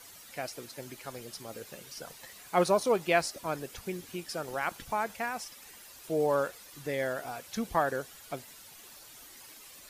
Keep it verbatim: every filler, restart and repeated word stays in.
podcast that was going to be coming and some other things. So I was also a guest on the Twin Peaks Unwrapped podcast for their uh, two-parter of